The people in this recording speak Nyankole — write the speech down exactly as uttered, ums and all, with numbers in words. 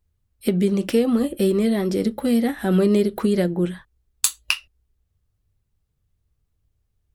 Ebinika emwe eine erangi erikwera hamwe n'erikwiragura.